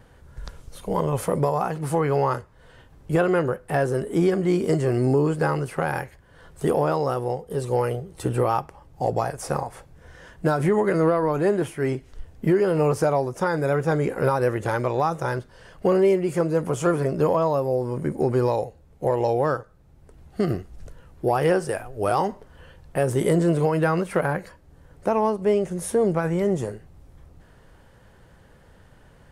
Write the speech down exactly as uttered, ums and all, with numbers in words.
Let's go on a little further. But before we go on, you got to remember, as an E M D engine moves down the track, the oil level is going to drop all by itself. Now, if you're working in the railroad industry, you're going to notice that all the time, that every time you, or not every time, but a lot of times, when an E M D comes in for servicing, the oil level will be, will be low or lower. Hmm. Why is that? Well, as the engine's going down the track, that oil is being consumed by the engine.